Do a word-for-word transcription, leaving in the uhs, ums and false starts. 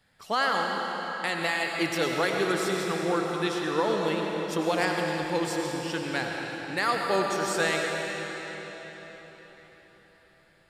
clown, and that it's a regular season award for this year only, so what happens in the postseason shouldn't matter. Now folks are saying,